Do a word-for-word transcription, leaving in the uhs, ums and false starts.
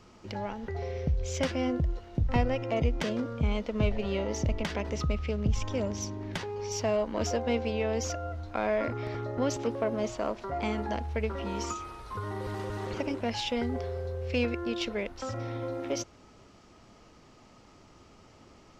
run. Second, I like editing, and through my videos I can practice my filming skills. So most of my videos are mostly for myself and not for the views. Second question, favorite YouTubers. First,